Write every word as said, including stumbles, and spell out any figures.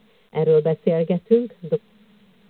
Erről beszélgetünk